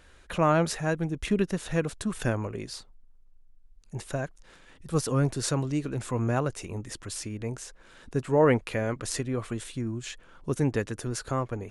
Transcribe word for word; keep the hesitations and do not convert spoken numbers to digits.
Climbs had been the putative head of two families. In fact, it was owing to some legal informality in these proceedings that Roaring Camp, a city of refuge, was indebted to his company.